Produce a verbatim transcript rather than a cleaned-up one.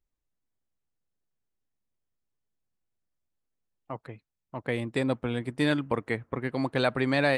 Ok, ok, entiendo, pero el que tiene el porqué, porque como que la primera